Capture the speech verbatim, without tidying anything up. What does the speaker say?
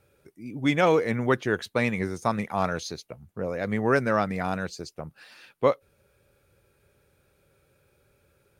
we know, and what you're explaining is it's on the honor system, really. I mean, we're in there on the honor system, but